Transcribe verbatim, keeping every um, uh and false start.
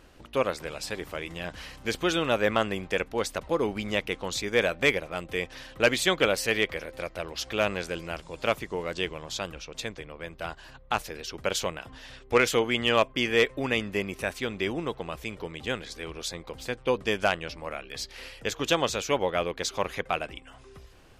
de la serie Fariña, después de una demanda interpuesta por Ouviña que considera degradante la visión que la serie, que retrata los clanes del narcotráfico gallego en los años ochenta y noventa, hace de su persona. Por eso Ouviña pide una indemnización de uno coma cinco millones de euros en concepto de daños morales. Escuchamos a su abogado, que es Jorge Paladino.